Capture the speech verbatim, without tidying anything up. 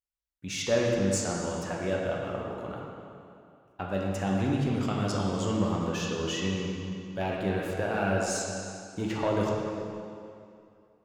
بیشتری تونستم با طبیعت برقرار بکنم. اولین تمرینی که میخوایم از آمازون با هم داشته باشیم برگرفته از یک حال خوب.